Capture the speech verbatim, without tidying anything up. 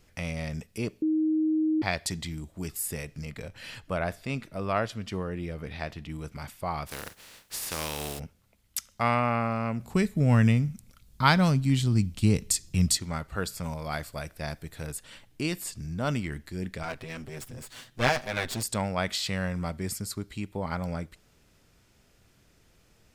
and it had to do with said nigga. But I think a large majority of it had to do with my father. So, um, quick warning. I don't usually get into my personal life like that because it's none of your good goddamn business. That, and I just don't like sharing my business with people. I don't like